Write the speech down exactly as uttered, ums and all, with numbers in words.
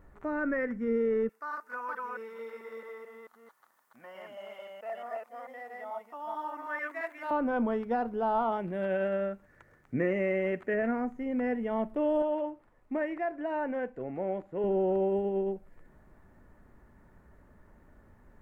Familji, moi garde l'âne, mes parents si mérianto, moi garde l'âne, ton monceau.